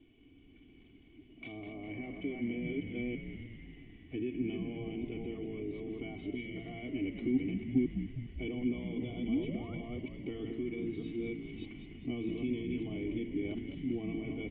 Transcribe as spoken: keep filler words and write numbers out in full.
Uh, I have to admit that I didn't know that there was a fastest cat and a coupe. I don't know that much about Barracudas. I was a teenager. My yeah, one of my best